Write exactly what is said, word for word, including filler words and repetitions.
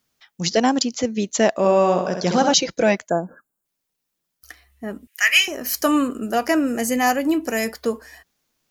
Můžete nám říct více o těchto vašich projektech? Tady v tom velkém mezinárodním projektu